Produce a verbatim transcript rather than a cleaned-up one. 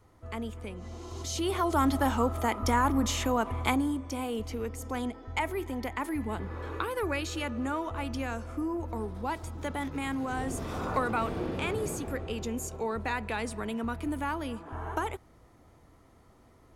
Anything. She held on to the hope that Dad would show up any day to explain everything to everyone. Either way, she had no idea who or what the Bent Man was, or about any secret agents or bad guys running amok in the valley. But